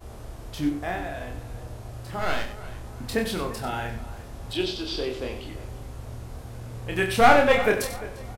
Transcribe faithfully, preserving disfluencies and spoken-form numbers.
to add time, intentional time, just to say thank you. And to try to make the t-